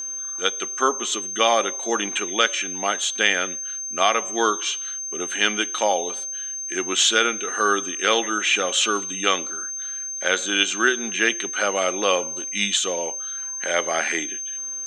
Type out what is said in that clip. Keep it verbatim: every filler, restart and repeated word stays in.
that the purpose of God according to election might stand, not of works, but of him that calleth. It was said unto her, the elder shall serve the younger. As it is written, Jacob have I loved, but Esau have I hated.